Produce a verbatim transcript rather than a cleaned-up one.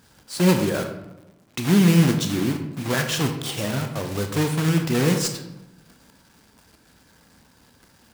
Sylvia, do you mean that you, you actually care a little for me, dearest?